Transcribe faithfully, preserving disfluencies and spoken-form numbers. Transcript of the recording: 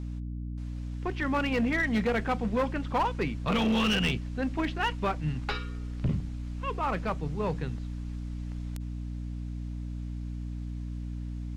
Put your money in here and you get a cup of Wilkins coffee. I don't want any. Then push that button. How about a cup of Wilkins?